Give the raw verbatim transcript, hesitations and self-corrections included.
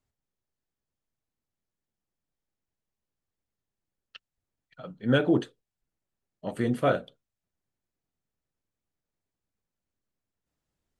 Ja, immer gut. Auf jeden Fall.